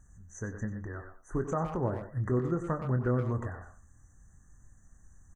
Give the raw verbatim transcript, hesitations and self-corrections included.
said Jimmie Dale. "Switch off the light and go to the front window and look out."